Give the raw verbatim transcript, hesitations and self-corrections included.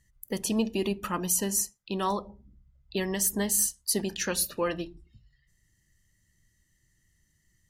The timid beauty promises, in all earnestness, to be trustworthy.